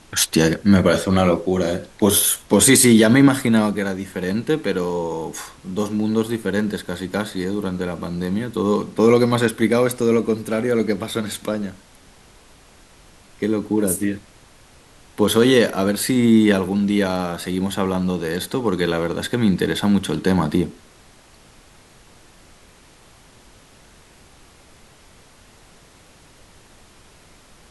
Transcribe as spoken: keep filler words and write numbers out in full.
Hostia, me parece una locura, ¿eh? Pues, pues sí, sí, ya me imaginaba que era diferente, pero uf, dos mundos diferentes casi casi, ¿eh? Durante la pandemia. Todo, todo lo que me has explicado es todo lo contrario a lo que pasó en España. Qué locura, tío. Pues oye, a ver si algún día seguimos hablando de esto, porque la verdad es que me interesa mucho el tema, tío.